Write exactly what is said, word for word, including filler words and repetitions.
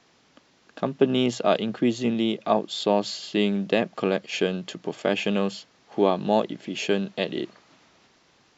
companies are increasingly outsourcing debt collection to professionals who are more efficient at it